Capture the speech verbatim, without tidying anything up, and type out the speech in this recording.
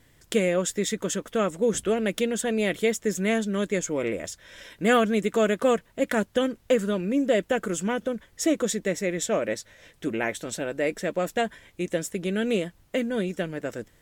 Και έως τις είκοσι οκτώ Αυγούστου ανακοίνωσαν οι αρχές της Νέας Νότιας Ουαλίας. Νέο αρνητικό ρεκόρ εκατόν εβδομήντα επτά κρουσμάτων σε είκοσι τέσσερις ώρες. Τουλάχιστον σαράντα έξι από αυτά ήταν στην κοινωνία, ενώ ήταν μεταδοτικά.